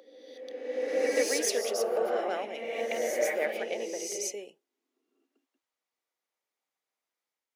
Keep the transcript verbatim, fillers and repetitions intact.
The research is overwhelming, and it is there for anybody to see.